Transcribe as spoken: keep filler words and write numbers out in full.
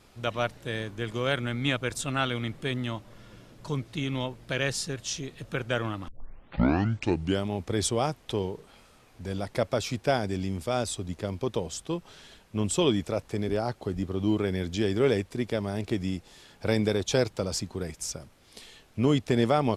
Da parte del governo e mia personale un impegno continuo per esserci e per dare una mano. Pronto? Abbiamo preso atto della capacità dell'invaso di Campotosto non solo di trattenere acqua e di produrre energia idroelettrica, ma anche di rendere certa la sicurezza. Noi tenevamo